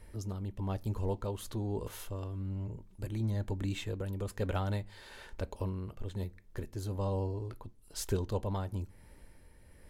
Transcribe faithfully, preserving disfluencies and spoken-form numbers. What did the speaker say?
známý památník holokaustu v Berlíně poblíž Braniborské brány, tak on prostě kritizoval jako styl toho památníku.